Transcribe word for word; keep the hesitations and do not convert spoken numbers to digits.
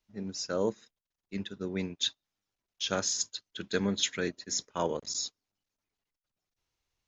himself into the wind just to demonstrate his powers.